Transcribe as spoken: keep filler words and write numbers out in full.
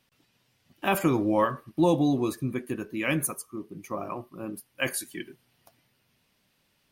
After the war, Blobel was convicted at the Einsatzgruppen trial and executed.